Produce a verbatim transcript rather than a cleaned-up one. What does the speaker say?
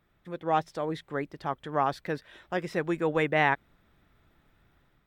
with Ross. It's always great to talk to Ross because, like I said, we go way back.